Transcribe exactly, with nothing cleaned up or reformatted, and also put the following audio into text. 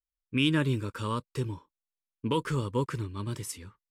ミナリが変わっても僕は僕のままですよ。